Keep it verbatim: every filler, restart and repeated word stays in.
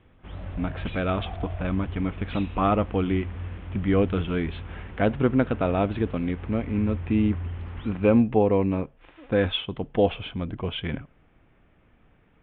να ξεπεράσω αυτό το θέμα και μου έφτιαξαν πάρα πολύ την ποιότητα ζωής. Κάτι που πρέπει να καταλάβεις για τον ύπνο είναι ότι δεν μπορώ να θέσω το πόσο σημαντικός είναι.